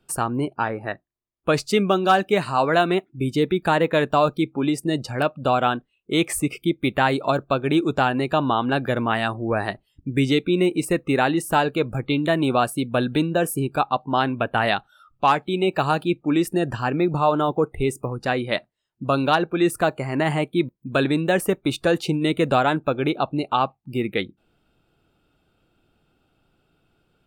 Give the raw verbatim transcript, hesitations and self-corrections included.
सामने आए हैं। पश्चिम बंगाल के हावड़ा में बीजेपी कार्यकर्ताओं की पुलिस ने झड़प दौरान एक सिख की पिटाई और पगड़ी उतारने का मामला गरमाया हुआ है। बीजेपी ने इसे तिरालीस साल के भटिंडा निवासी बलबिंदर सिंह का अपमान बताया। पार्टी ने कहा कि पुलिस ने धार्मिक भावनाओं को ठेस पहुंचाई है। बंगाल पुलिस का कहना है कि बलविंदर से पिस्टल छीनने के दौरान पगड़ी अपने आप गिर गई।